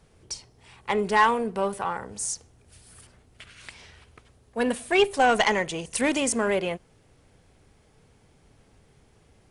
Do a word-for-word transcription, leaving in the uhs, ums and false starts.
and down both arms. When the free flow of energy through these meridians